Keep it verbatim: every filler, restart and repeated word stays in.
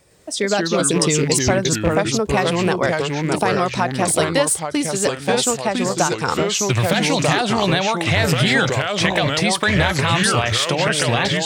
You're about to listen to is part of the Professional Casual Network. To find more podcasts like this, please visit professional casual dot com. The Professional Casual Network has gear. Check out teespring dot com slash store slash